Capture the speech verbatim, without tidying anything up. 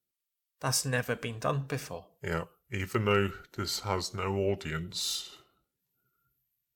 That's never been done before. Yeah, even though this has no audience,